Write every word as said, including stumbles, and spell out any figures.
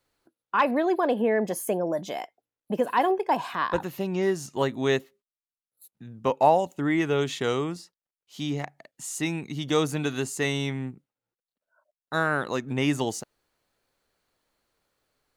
I really want to hear him just sing a legit, because I don't think I have. But the thing is, like with but all three of those shows, he ha- sing he goes into the same uh, like nasal sound.